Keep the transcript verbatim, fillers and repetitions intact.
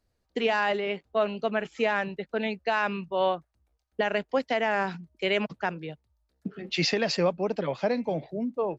industriales, con comerciantes, con el campo. La respuesta era: queremos cambio. Gisela, ¿se va a poder trabajar en conjunto